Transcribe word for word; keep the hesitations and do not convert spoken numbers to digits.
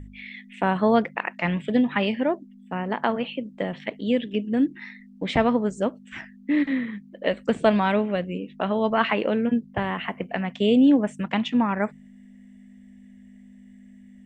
فهو ج- كان المفروض انه هيهرب، فلقى واحد فقير جدا وشبهه بالظبط. القصة المعروفة دي. فهو بقى هيقول له انت هتبقى مكاني، وبس ما كانش معرفه